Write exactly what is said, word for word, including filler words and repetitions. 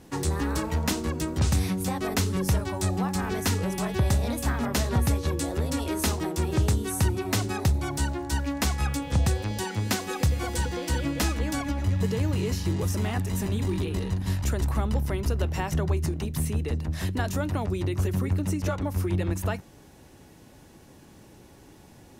Of semantics inebriated. Trends crumble, frames of the past are way too deep-seated. Not drunk nor weeded, clear frequencies drop more freedom. It's like